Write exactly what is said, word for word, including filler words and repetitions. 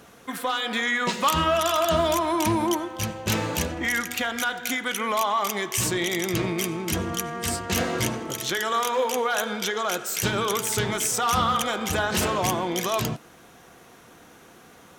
Find who you borrow, you cannot keep it long, it seems. But gigolo and gigolette still sing a song and dance along the